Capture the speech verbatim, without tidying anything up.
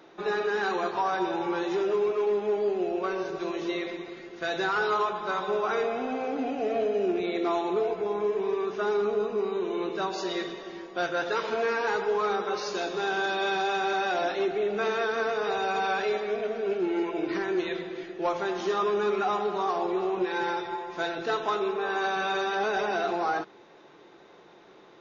وقالوا مجنون وازدجر فدعا ربه أني مغلوب فانتصر ففتحنا أبواب السماء بماء منهمر وفجرنا الأرض عيونا فالتقى الماء